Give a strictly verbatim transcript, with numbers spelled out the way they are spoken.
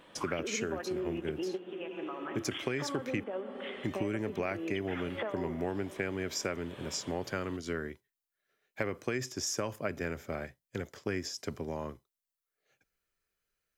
about shirts and home goods. It's a place where people, including a black gay woman from a Mormon family of seven in a small town in Missouri, have a place to self-identify and a place to belong.